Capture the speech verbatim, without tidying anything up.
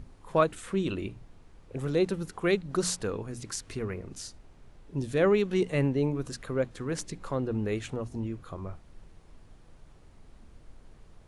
quite freely, and related with great gusto his experience, invariably ending with his characteristic condemnation of the newcomer.